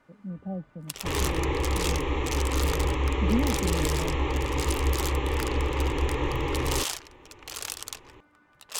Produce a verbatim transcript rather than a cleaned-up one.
に対しての活動を利用するようになる。